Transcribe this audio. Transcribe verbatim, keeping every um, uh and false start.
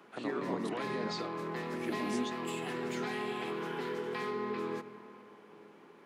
Here on the right-hand side.